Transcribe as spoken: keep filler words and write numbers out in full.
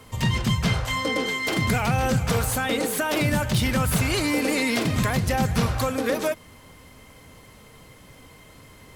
गाल तो साई साई रखी रसीली, काय जादू कलु रे